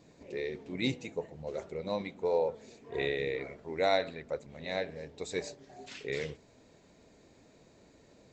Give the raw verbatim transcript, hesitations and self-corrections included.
eh, turísticos como gastronómico, eh, rural, patrimonial. Entonces, eh,